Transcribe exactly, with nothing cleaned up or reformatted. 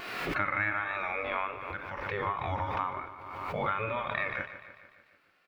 Carrera en la Unión Deportiva Orotava, jugando entre